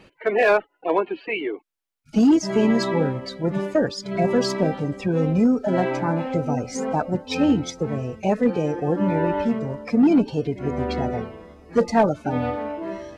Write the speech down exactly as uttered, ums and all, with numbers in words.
Come here. I want to see you. These famous words were the first ever spoken through a new electronic device that would change the way everyday ordinary people communicated with each other, the telephone.